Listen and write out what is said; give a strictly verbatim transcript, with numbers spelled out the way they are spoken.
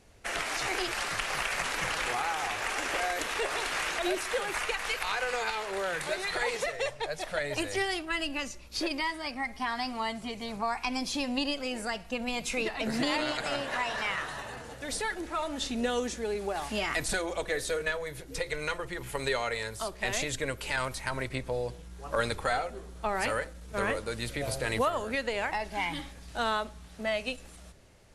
Wow. Okay. Are you still a skeptic? I don't know how it works. That's crazy. That's crazy. It's really funny because she does like her counting one, two, three, four, and then she immediately is like, "Give me a treat immediately right now." There's certain problems she knows really well. Yeah. And so, okay, so now we've taken a number of people from the audience, okay. and she's going to count how many people are in the crowd. All right. Is that right? All the, right. The, these people standing. Whoa, forward. Here they are. Okay. Um, Maggie.